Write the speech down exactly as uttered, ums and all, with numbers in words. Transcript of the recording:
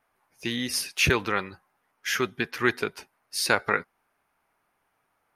These children should be treated separately.